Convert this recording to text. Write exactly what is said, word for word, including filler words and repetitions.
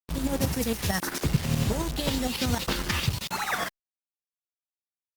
気の毒でした。冒険の書は